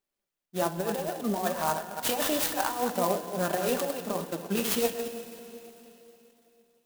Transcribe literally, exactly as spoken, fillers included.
Hja wurde mei har Tsjechyske auto geregeld troch de polysje